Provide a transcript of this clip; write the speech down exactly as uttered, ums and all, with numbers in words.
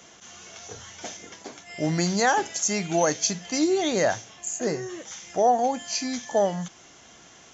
У меня всего четыре с поручиком.